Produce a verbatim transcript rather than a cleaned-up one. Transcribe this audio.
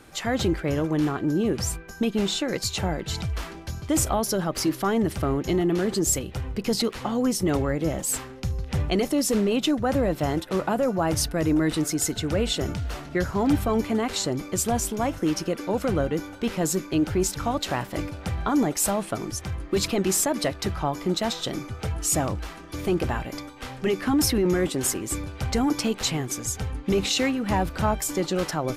charging cradle when not in use, making sure it's charged. This also helps you find the phone in an emergency because you'll always know where it is. And if there's a major weather event or other widespread emergency situation, your home phone connection is less likely to get overloaded because of increased call traffic, unlike cell phones, which can be subject to call congestion. So, think about it. When it comes to emergencies, don't take chances. Make sure you have Cox Digital Telephone.